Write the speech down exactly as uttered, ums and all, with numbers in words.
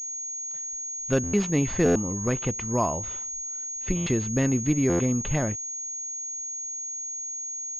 The Disney film Wreck-It Ralph features many video game characters.